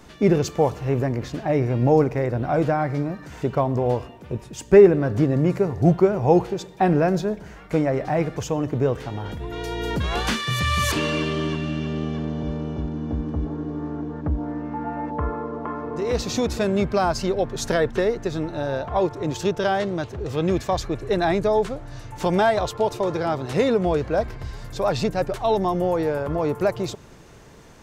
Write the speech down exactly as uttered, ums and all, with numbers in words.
Iedere sport heeft denk ik zijn eigen mogelijkheden en uitdagingen. Je kan door het spelen met dynamieken, hoeken, hoogtes en lenzen, kun jij je eigen persoonlijke beeld gaan maken. De eerste shoot vindt nu plaats hier op Strijp T. Het is een uh, oud industrieterrein met vernieuwd vastgoed in Eindhoven. Voor mij als sportfotograaf een hele mooie plek. Zoals je ziet heb je allemaal mooie, mooie plekjes.